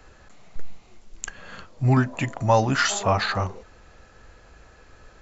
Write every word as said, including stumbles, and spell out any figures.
мультик малыш саша